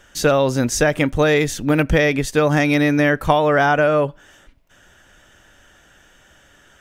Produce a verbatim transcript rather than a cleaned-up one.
Sells in second place. Winnipeg is still hanging in there. Colorado